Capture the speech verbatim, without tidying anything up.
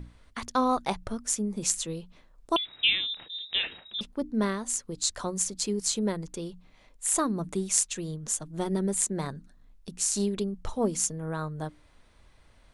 At all epochs in history, what liquid mass which constitutes humanity, some of these streams of venomous men, exuding poison around them.